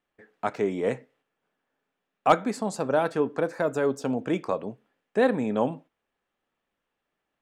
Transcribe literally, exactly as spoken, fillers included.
aké je? Ak by som sa vrátil k predchádzajúcemu príkladu, termínom